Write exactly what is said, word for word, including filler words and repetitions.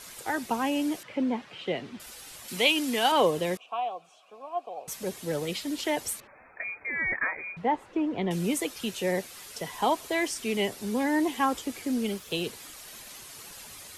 are buying connection. They know their child struggles with relationships, investing in a music teacher to help their student learn how to communicate